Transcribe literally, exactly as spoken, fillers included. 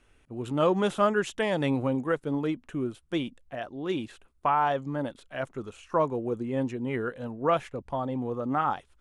It was no misunderstanding when Griffin leaped to his feet at least five minutes after the struggle with the engineer and rushed upon him with a knife.